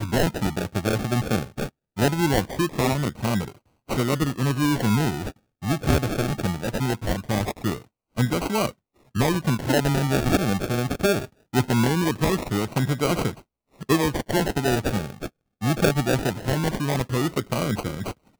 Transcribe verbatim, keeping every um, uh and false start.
Welcome to Progressive Insurance. Whether you love true crime or comedy, celebrity interviews and news, you call the folks and listen to a podcast too. And guess what? Now you can call them on your home insurance too, with the name of advice here from Progressive. It works just the way it seems. You tell Progressive how much you want to pay for car insurance,